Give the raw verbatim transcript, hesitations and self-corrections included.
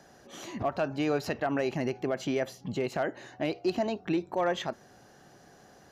অর্থাৎ যে ওয়েবসাইটটা আমরা এখানে দেখতে পাচ্ছি অ্যাপস জেসার, এখানে ক্লিক করার সাথে